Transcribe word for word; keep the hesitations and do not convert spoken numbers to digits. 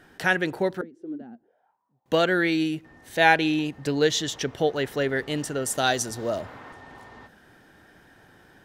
kind of incorporate some of that buttery, fatty, delicious Chipotle flavor into those thighs as well.